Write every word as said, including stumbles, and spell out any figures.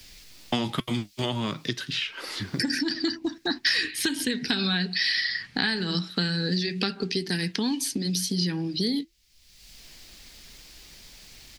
Comment être riche. Ça, c'est pas mal. Alors, euh, je vais pas copier ta réponse, même si j'ai envie.